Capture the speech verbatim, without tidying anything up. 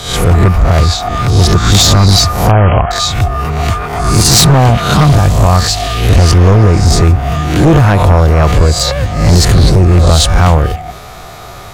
for a good price was the PreSonus Firebox. It's a small, compact box that has low latency, good high-quality outputs, and is completely bus-powered.